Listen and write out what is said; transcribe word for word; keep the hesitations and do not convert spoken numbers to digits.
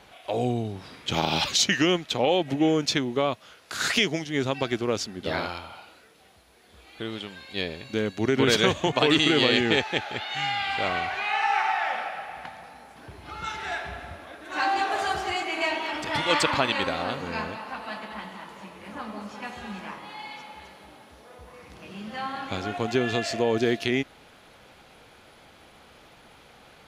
어우, 자 지금 저 무거운 체구가 크게 공중에서 한 바퀴 돌았습니다. 야. 그리고 좀 예, 네 모래를, 모래를 많이, 얼굴에 예. 많이. 자. 자, 두 번째 판입니다. 네. 아, 지금 권재훈 선수도 어제 개인